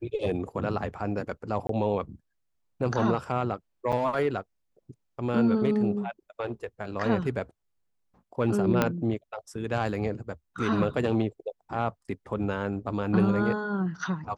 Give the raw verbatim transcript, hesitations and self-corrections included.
เห็นคนละหลายพันแต่แบบเราคงมองแบบน้ำหอมราค่ะคาหลักร้อยหลักประมาอืณแบบไม่ถึงพันมประมาณเจ็ดแปดร้อยเนี่ยที่แบบค่ะคนอืสามารถมีมกำลังซื้อได้อะไรเงี้ยแล้วแบบกลิ่นค่ะมันก็ยังมีคุณภาพติดทนนานประมาณอ่านึงอะไรเงี้ยค่ะเรา